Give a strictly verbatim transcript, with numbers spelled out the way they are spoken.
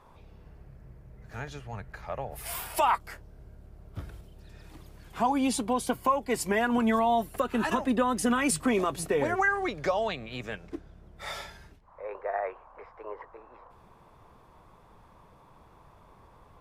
I just want to cuddle. Fuck! How are you supposed to focus, man, when you're all fucking puppy dogs and ice cream upstairs? Where, where are we going, even? Hey, guy, this thing is...